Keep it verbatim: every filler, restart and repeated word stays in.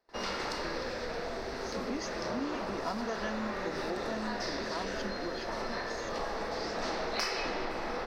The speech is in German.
Sie ist wie die anderen geborenen vulkanischen Urstauders.